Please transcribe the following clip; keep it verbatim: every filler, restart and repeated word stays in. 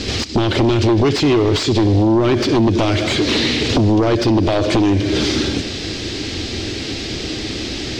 Mark and Natalie Whitty are sitting right in the back, right in the balcony.